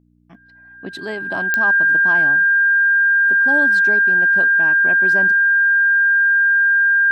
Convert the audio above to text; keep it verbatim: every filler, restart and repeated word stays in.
which lived on top of the pile. The clothes draping the coat rack represented